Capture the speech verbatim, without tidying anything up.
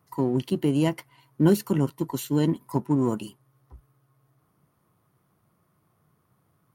Wikipediak noizko lortuko zuen kopuru hori.